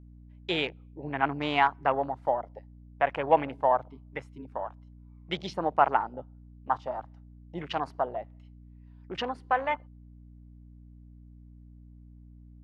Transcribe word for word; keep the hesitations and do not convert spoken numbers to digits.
e una nanomea da uomo forte, perché uomini forti, destini forti. Di chi stiamo parlando? Ma certo, di Luciano Spalletti. Luciano Spalletti